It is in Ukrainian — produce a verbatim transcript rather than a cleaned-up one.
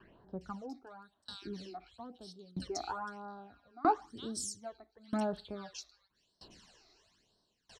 кому-то или на что-то деньги. А у нас, я так понимаю, что